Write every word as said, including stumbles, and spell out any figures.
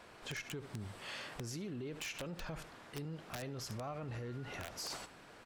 zu stücken. Sie lebt standhaft in eines wahren Helden Herz.